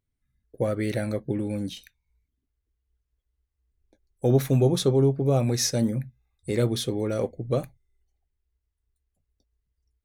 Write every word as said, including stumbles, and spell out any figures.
kwabeeranga kulungi. Obufumbo busobola okubaamu essanyu era busobola okuba